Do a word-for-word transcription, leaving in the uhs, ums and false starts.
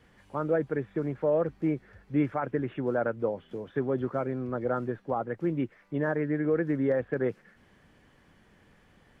quando hai pressioni forti devi fartele scivolare addosso se vuoi giocare in una grande squadra, quindi in area di rigore devi essere